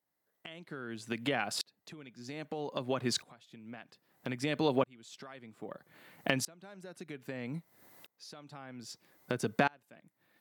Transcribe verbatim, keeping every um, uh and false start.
anchors the guest to an example of what his question meant, an example of what he was striving for. And sometimes that's a good thing. Sometimes that's a bad thing.